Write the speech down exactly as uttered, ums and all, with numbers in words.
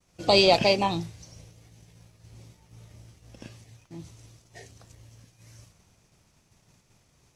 ปีอะใครนั่ง